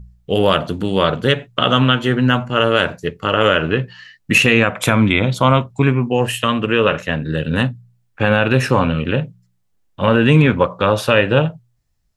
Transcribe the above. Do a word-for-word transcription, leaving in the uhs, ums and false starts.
O vardı, bu vardı. Hep adamlar cebinden para verdi, para verdi. Bir şey yapacağım diye. Sonra kulübü borçlandırıyorlar kendilerine. Fener'de şu an öyle. Ama dediğin gibi bak Galatasaray'da